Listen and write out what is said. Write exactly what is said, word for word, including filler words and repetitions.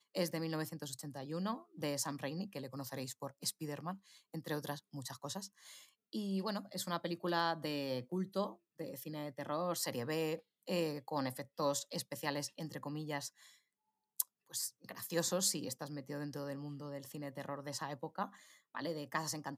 Es de mil novecientos ochenta y uno, de Sam Raimi, que le conoceréis por Spider-Man, entre otras muchas cosas. Y bueno, es una película de culto, de cine de terror, serie B, eh, con efectos especiales, entre comillas, pues graciosos si estás metido dentro del mundo del cine de terror de esa época, ¿vale? De casas encantadas